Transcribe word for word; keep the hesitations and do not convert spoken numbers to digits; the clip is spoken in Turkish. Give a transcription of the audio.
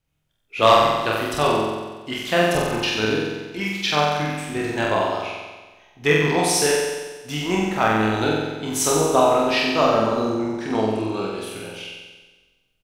Rahip Lafitau, ilkel tapınçları ilk çağ kültlerine bağlar. De Brosse, dinin kaynağını insanın davranışında aramanın mümkün olduğunu öne sürer.